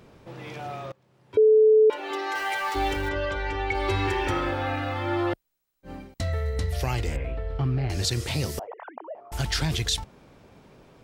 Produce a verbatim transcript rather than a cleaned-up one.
Friday, a man is impaled by a tragic